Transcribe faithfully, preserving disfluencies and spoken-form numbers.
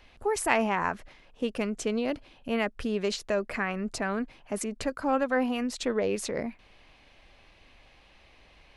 "Of course I have," he continued, in a peevish though kind tone, as he took hold of her hands to raise her.